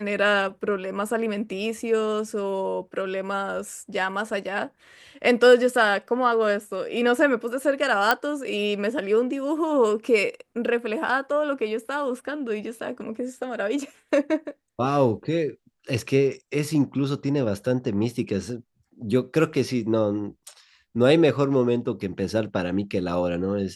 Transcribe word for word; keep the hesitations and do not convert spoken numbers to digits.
genera problemas alimenticios o problemas ya más allá. Entonces yo estaba, ¿cómo hago esto? Y no sé, me puse a hacer garabatos y me salió un dibujo que reflejaba todo lo que yo estaba buscando y yo estaba como, ¿qué es esta maravilla? Wow, que es que es incluso tiene bastante mística. es- Yo creo que sí, no, no hay mejor momento que empezar para mí que la hora, ¿no? Es